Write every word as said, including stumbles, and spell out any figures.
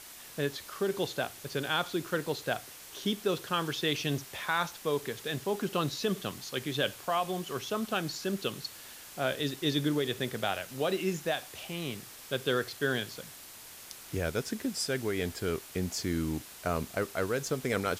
And it's a critical step. It's an absolutely critical step. Keep those conversations past focused and focused on symptoms. Like you said, problems or sometimes symptoms uh, is, is a good way to think about it. What is that pain that they're experiencing? Yeah, that's a good segue into, into um, I, I read something, I'm not